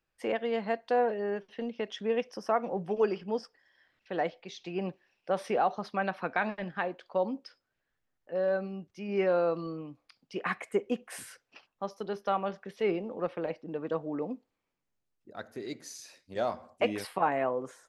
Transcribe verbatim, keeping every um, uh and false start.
Serie hätte, äh, finde ich jetzt schwierig zu sagen, obwohl ich muss vielleicht gestehen, dass sie auch aus meiner Vergangenheit kommt. Ähm, die, ähm, die Akte X, hast du das damals gesehen oder vielleicht in der Wiederholung? Die Akte X, ja. X-Files.